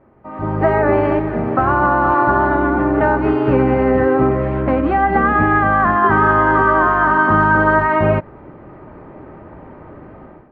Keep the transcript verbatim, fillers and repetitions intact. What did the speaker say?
Very fond of you and your life.